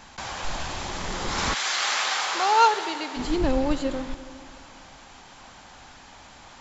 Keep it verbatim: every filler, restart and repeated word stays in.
барби лебединое озеро.